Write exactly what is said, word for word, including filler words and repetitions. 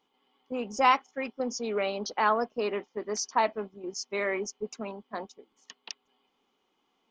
The exact frequency range allocated for this type of use varies between countries.